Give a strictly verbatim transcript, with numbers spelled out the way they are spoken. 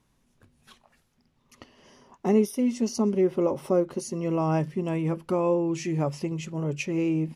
And he sees you're somebody with a lot of focus in your life. You know, you have goals, you have things you want to achieve.